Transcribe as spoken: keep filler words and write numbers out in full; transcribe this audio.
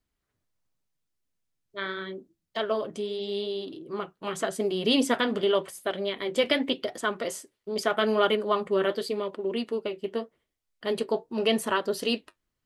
Nah, kalau di ma- masak sendiri, misalkan beli lobsternya aja kan tidak sampai, s- misalkan ngeluarin uang dua ratus lima puluh ribu kayak gitu, kan cukup mungkin seratus ribu.